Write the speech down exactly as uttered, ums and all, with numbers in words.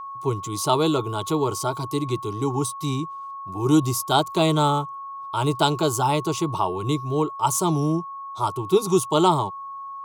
पंचविसाव्या लग्नाच्या वर्साखातीर घेतिल्ल्यो वस्ती बऱ्यो दिसतात काय ना आनी तांकां जाय तशें भावनीक मोल आसा मूं हातूंतच घुस्पलां हांव.